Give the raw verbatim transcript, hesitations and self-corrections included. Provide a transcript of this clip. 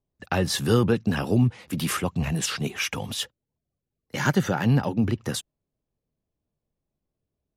als wirbelten herum wie die Flocken eines Schneesturms. Er hatte für einen Augenblick das